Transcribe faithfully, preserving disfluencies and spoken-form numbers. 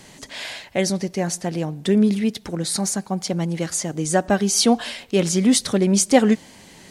Elles ont été installées en deux mille huit pour le cent cinquantième anniversaire des apparitions et elles illustrent les mystères lumineux.